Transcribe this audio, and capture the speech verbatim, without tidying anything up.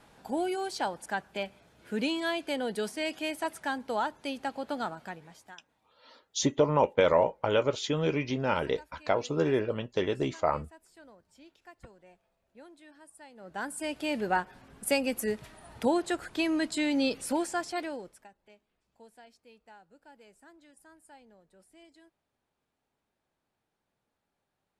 公用車を使って不倫相手の女性警察官と会っていたことが分かりました。Si tornò però alla versione originale a causa delle lamentele dei fan. よんじゅうはっさいの男性警部は先月、当直勤務中に捜査車両を使って交際していた部下でさんじゅうさんさいの女性巡